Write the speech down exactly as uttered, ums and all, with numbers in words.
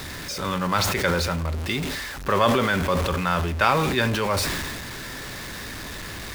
en l'onomàstica de Sant Martí, probablement pot tornar vital i enjogassat.